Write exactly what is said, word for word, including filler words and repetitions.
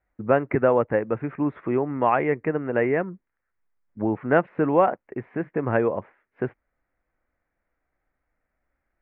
البنك دوت هيبقى فيه فلوس في يوم معين كده من الايام، وفي نفس الوقت السيستم هيقف.